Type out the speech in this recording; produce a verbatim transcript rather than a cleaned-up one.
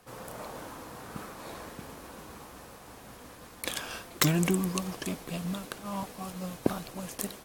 Gonna do a road trip in my car all the way west.